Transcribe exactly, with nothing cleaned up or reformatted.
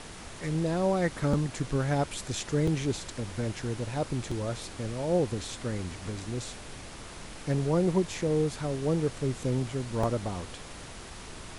And now I come to perhaps the strangest adventure that happened to us in all this strange business, and one which shows how wonderfully things are brought about.